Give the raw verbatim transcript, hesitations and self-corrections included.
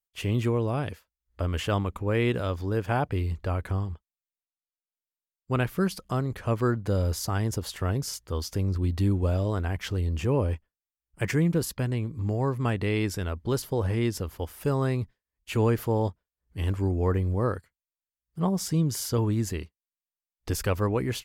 Change Your Life by Michelle McQuaid of live happy dot com. When I first uncovered the science of strengths, those things we do well and actually enjoy, I dreamed of spending more of my days in a blissful haze of fulfilling, joyful, and rewarding work. It all seems so easy. Discover what your